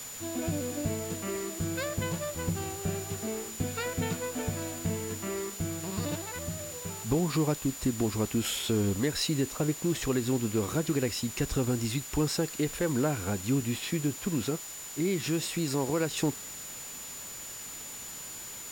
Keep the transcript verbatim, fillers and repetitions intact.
Bonjour à toutes et bonjour à tous, merci d'être avec nous sur les ondes de Radio Galaxie quatre-vingt-dix-huit point cinq F M, la radio du sud toulousain, et je suis en relation